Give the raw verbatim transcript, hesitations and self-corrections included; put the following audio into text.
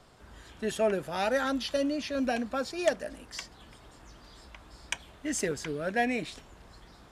Die sollen fahren anständig und dann passiert ja nichts. Ist ja so, oder nicht?